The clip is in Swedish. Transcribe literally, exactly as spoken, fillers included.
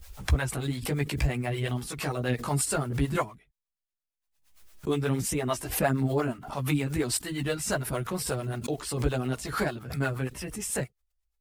på nästan lika mycket pengar genom så kallade koncernbidrag. Under de senaste fem åren har vd och styrelsen för koncernen också belönat sig själv med över trettiosex